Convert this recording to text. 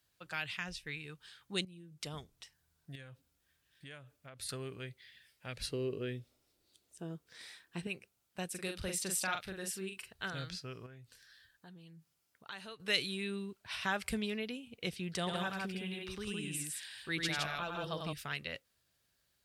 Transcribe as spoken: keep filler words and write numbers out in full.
what God has for you when you don't. Yeah. Yeah, absolutely. Absolutely. So I think that's a good place to stop for this week. Um, absolutely. I mean, I hope that you have community. If you don't, don't have, have community, community, please reach, reach out. out. I will help you find it.